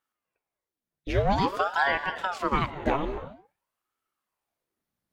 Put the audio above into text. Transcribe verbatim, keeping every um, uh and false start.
You really thought I had for that gun?